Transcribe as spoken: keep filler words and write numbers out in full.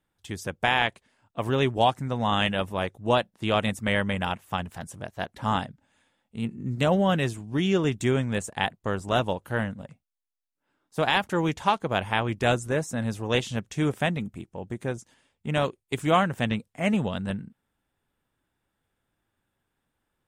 to step back, of really walking the line of like what the audience may or may not find offensive at that time. No one is really doing this at Burr's level currently. So after we talk about how he does this and his relationship to offending people, because, you know, if you aren't offending anyone, then